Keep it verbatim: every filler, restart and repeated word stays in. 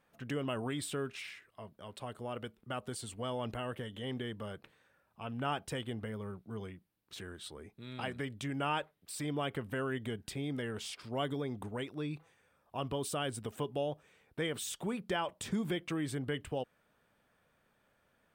After doing my research, I'll, I'll talk a lot a bit about this as well on Power Cat Game Day, but I'm not taking Baylor really seriously. Mm. I, they do not seem like a very good team. They are struggling greatly on both sides of the football. They have squeaked out two victories in Big twelve.